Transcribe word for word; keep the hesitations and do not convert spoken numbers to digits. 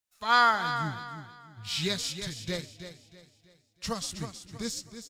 fire you just today. Trust me, this, this